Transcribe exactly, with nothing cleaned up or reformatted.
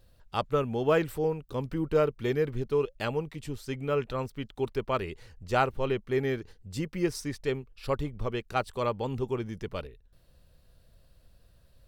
আপনার mobile phone, computer প্লেনের ভেতর এমন কিছু সিগন্যাল ট্রান্সমিট করতে পারে যার ফলে প্লেনের জিপিএস সিস্টেম সঠিকভাবে কাজ করা বন্ধ করে দিতে পারে